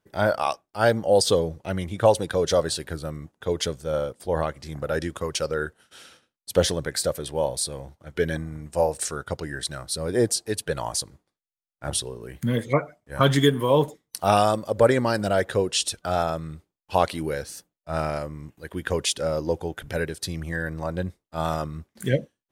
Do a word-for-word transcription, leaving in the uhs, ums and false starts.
I, I I'm also. I mean, he calls me coach obviously because I'm coach of the floor hockey team, but I do coach other Special Olympic stuff as well. So I've been involved for a couple of years now. So it's it's been awesome. Absolutely. Nice. Yeah. How'd you get involved? Um, a buddy of mine that I coached um, hockey with. Um, like we coached a local competitive team here in London. Um, yeah.